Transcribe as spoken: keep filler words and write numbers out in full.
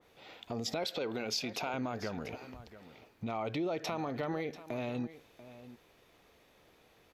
On this next play, we're going to see Ty Montgomery. Now, I do like Ty Montgomery, and